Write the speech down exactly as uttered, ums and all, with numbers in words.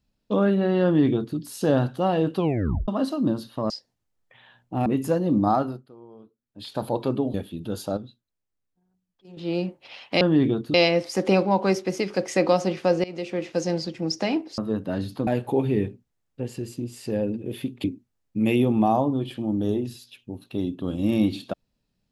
Oi, e aí, amiga, tudo certo? Ah, eu tô, tô mais ou menos, pra falar. Ah, meio desanimado, tô... acho que tá faltando um na vida, sabe? Entendi. Amiga, tu... É, você tem alguma coisa específica que você gosta de fazer e deixou de fazer nos últimos tempos? na verdade, tô... vai correr. Pra ser sincero, eu fiquei meio mal no último mês, tipo, fiquei doente, tá?